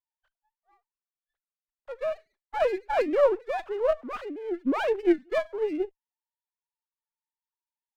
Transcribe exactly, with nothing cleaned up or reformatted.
I, I know exactly what mine is. Mine is definitely...